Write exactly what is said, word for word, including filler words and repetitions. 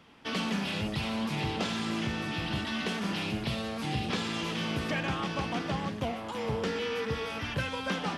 Get up on my dog, oh, never, never.